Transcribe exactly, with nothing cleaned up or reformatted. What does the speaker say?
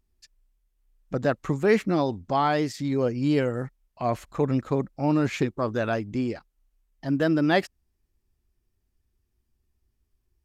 But that professional buys you a year of quote-unquote ownership of that idea. And then the next